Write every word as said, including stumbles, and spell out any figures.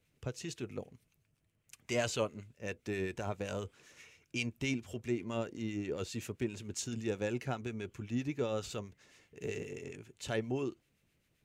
partistøtteloven. Det er sådan, at øh, der har været en del problemer i, også i forbindelse med tidligere valgkampe med politikere, som øh, tager imod